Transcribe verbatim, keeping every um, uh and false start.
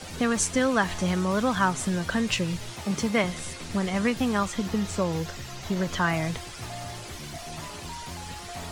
There was still left to him a little house in the country, and to this, when everything else had been sold, he retired.